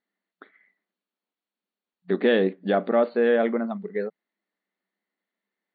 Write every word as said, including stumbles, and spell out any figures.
¿Tú qué? ¿Ya probaste algunas hamburguesas?